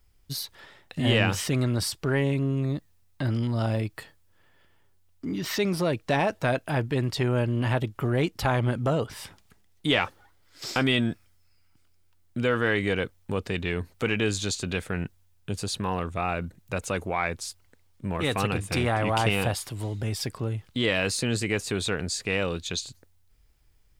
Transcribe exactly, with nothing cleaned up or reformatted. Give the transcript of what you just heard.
and yeah. Sing in the Spring and like things like that that I've been to and had a great time at both. Yeah. I mean, they're very good at what they do, but it is just a different, it's a smaller vibe. That's like why it's more yeah, fun, I think. Yeah, it's like a D I Y festival, basically. Yeah, as soon as it gets to a certain scale, it's just,